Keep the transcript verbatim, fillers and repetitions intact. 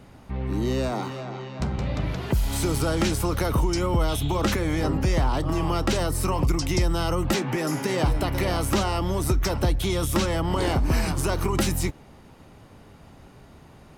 Yeah. Все зависло, как хуевая сборка винты. Одни мотают срок, другие на руки бинты. Такая злая музыка, такие злые мы. Закрутите